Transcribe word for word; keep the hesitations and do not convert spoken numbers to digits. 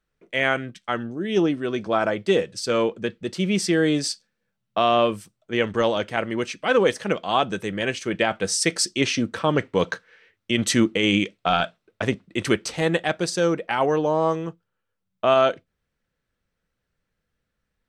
And I'm really, really glad I did. So the, the T V series of The Umbrella Academy, which, by the way, it's kind of odd that they managed to adapt a six-issue comic book into a, uh, I think, into a ten-episode, hour-long uh,